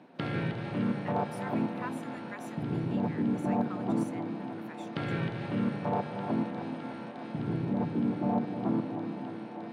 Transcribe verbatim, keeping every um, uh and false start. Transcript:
I'm observing passive-aggressive behavior, the psychologist said in a professional journal.